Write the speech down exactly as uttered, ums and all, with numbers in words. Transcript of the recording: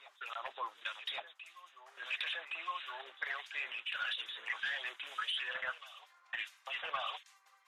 ciudadano colombiano. En este sentido, yo creo que mientras el señor Benedetti no esté condenado,